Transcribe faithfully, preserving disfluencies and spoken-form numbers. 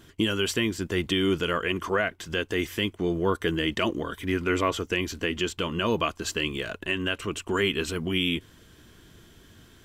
You know, there's things that they do that are incorrect that they think will work and they don't work. And there's also things that they just don't know about this thing yet. And that's what's great is that we